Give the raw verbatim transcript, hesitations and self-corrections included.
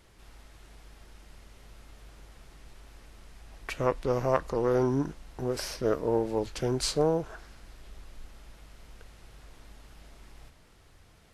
Drop the hackle in with the oval tinsel.